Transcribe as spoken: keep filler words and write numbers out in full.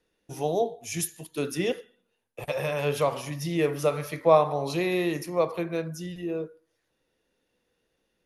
souvent, juste pour te dire, euh, genre, je lui dis, vous avez fait quoi à manger et tout. Après, elle me dit, euh,